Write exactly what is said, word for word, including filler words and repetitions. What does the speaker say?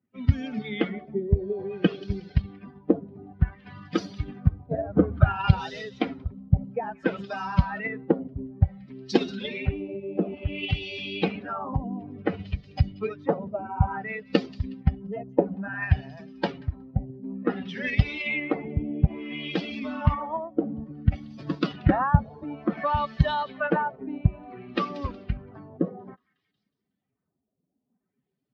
really good. Everybody's got somebody to lean on. Put your body next to mine and dream on. I feel pumped up and I feel